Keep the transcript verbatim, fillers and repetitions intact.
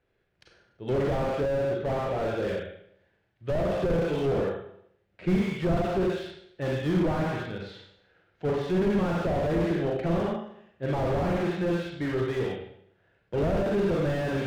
The Lord God says to the prophet Isaiah, "Thus says the Lord, keep justice and do righteousness, for soon my salvation will come, and my righteousness be revealed. Blessed is the man who